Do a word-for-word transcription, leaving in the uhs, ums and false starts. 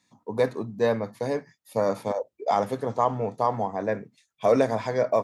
وجات قدّامك فاهم؟ ف ف على فكرة طعمه طعمه عالمي. هاقول لك على حاجة